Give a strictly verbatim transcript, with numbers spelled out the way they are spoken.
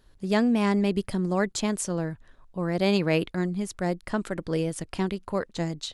The young man may become Lord Chancellor, or at any rate earn his bread comfortably as a county court judge.